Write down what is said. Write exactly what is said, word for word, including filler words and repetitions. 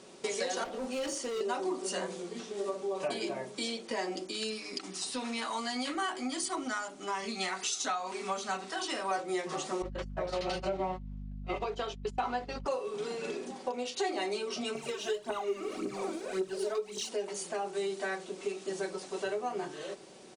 A drugie jest na górce. I, tak, tak. I ten, i w sumie one nie, ma, nie są na, na liniach strzału i można by też je ładnie jakoś tam odrestaurować. Chociażby same tylko y, pomieszczenia, nie? Już nie mówię, że tam y, zrobić te wystawy i tak tu pięknie zagospodarowane.